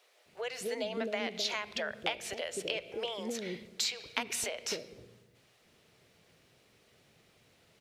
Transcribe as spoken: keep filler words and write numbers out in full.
What is the name of that chapter? Exodus. It means to exit.